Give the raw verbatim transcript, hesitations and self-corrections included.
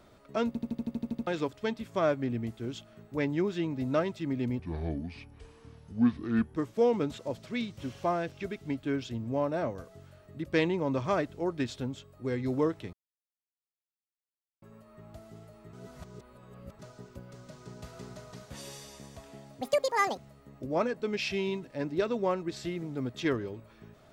and size of twenty-five millimeters when using the ninety millimeter hose, with a performance of three to five cubic meters in one hour, depending on the height or distance where you're working. With two people only. One at the machine and the other one receiving the material,